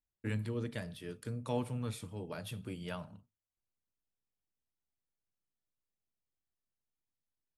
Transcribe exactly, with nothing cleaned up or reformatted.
人给我的感觉跟高中的时候完全不一样了。